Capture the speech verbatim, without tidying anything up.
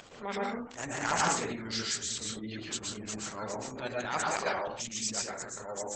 Mhm. Dann darf es ja die Wünschelschüssel von Erik und von Frau kaufen, dann darf es ja auch dieses Jahr verkaufen.